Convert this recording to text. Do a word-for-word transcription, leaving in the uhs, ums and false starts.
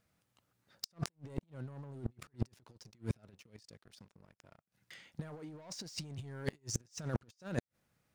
something that, you know, normally would be pretty difficult to do without a joystick or something like that. Now, what you also see in here is the center percentage.